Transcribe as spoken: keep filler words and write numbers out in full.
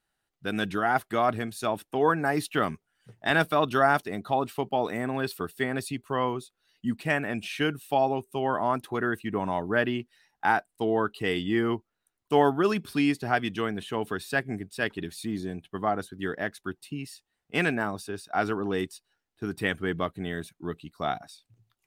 than the draft god himself, Thor Nystrom, N F L draft and college football analyst for Fantasy Pros. You can and should follow Thor on Twitter if you don't already, at Thor K U. Thor, really pleased to have you join the show for a second consecutive season to provide us with your expertise and analysis as it relates to the Tampa Bay Buccaneers rookie class.